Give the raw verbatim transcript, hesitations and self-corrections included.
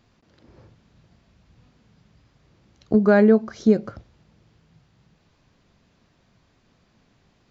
уголек хек